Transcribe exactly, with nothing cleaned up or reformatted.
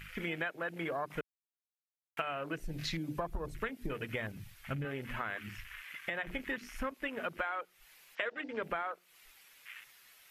to me, and that led me also to uh, listen to Buffalo Springfield again a million times. And I think there's something about everything about